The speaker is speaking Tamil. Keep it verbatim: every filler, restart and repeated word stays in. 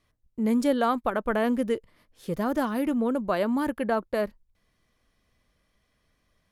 நெஞ்செல்லாம் படபடங்குது, ஏதாவது ஆயிடுமோன்னு பயமா இருக்கு டாக்டர்.